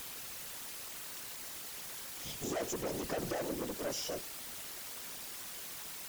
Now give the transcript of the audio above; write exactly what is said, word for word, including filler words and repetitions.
Я тебя никогда не буду прощать.